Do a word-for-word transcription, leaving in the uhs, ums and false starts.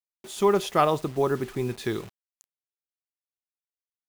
sort of straddles the border between the two.